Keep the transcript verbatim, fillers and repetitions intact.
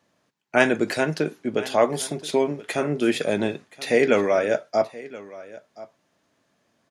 Eine bekannte Übertragungsfunktion kann durch eine Taylor-Reihe ab